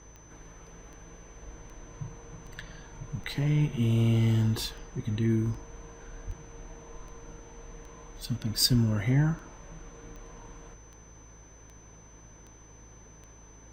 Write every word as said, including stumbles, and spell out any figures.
Okay, and we can do something similar here.